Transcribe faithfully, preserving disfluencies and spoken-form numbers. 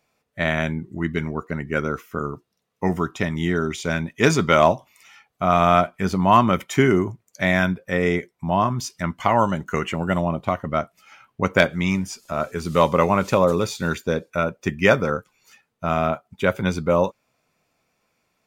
and we've been working together for over ten years. And Isabel uh, is a mom of two and a mom's empowerment coach. And we're going to want to talk about what that means, uh, Isabel. But I want to tell our listeners that uh, together, uh, Jeff and Isabel